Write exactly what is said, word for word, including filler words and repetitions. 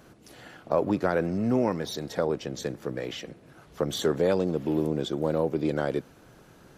Uh, we got enormous intelligence information from surveilling the balloon as it went over the United